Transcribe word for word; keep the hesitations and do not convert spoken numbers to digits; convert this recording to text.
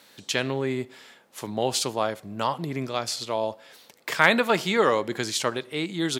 Generally, for most of life, not needing glasses at all. Kind of a hero because he started eight years ago.